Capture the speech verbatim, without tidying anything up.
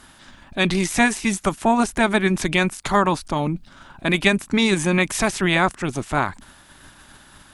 And he says he's the fullest evidence against Cardlestone, and against me as an accessory after the fact.